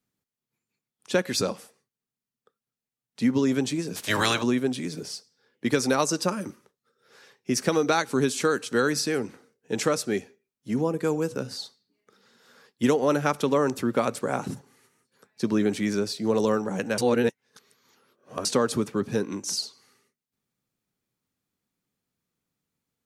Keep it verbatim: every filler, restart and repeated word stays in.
Check yourself. Do you believe in Jesus? Do you really believe in Jesus? Because now's the time. He's coming back for his church very soon. And trust me, you want to go with us. You don't want to have to learn through God's wrath to believe in Jesus. You want to learn right now. It starts with repentance.